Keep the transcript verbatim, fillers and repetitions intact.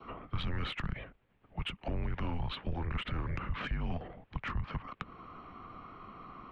is a mystery, which only those will understand who feel the truth of it.